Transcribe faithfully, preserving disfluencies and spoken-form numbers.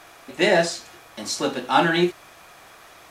like this and slip it underneath